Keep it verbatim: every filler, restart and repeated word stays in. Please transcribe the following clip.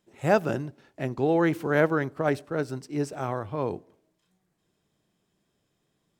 Heaven and glory forever in Christ's presence is our hope.